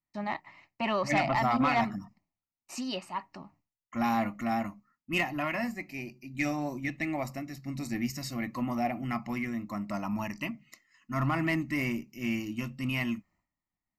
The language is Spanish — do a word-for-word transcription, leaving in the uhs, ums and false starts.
persona, pero o Me la sea, a pasaba mí me mal da, acá. sí, exacto. Claro, claro. Mira, la verdad es de que yo, yo tengo bastantes puntos de vista sobre cómo dar un apoyo en cuanto a la muerte. Normalmente eh, yo tenía el